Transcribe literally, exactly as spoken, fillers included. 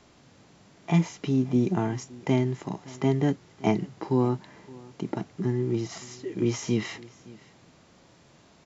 S P D R stands for Standard and Poor's department received